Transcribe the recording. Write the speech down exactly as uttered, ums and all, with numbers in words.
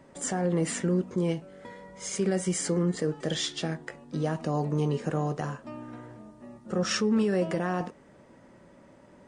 Calne slutnje silazi sunce u trščak jato ognjenih roda. Prošumio je grad